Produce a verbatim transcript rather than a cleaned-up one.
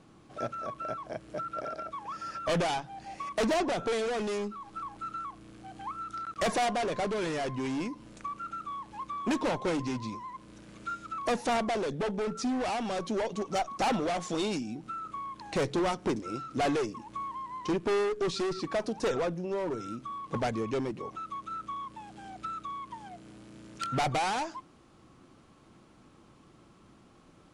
ọ̀dà ẹjẹ́ àgbà pé irọ́ ni ẹ fà balẹ̀ kájọ rìnrìn àjò yìí ní kọ̀ọ̀kan ìjèjì ẹ fà balẹ̀ gbogbo tí táàmù wá fún yìí kẹ̀ tó wá pè mí lálẹ́ yìí torí pé ó ṣe é ṣe ká tó tẹ̀ wájú ní ọ̀rọ̀ yìí ó bá di ọjọ́ mẹ́jọ. bàbá